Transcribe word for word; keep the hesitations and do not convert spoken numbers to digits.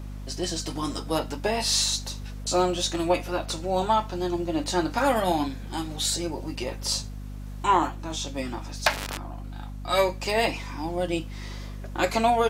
as this is the one that worked the best. So I'm just going to wait for that to warm up, and then I'm going to turn the power on, and we'll see what we get. Alright, that should be enough. Let's turn the power on now. Okay, already, I can already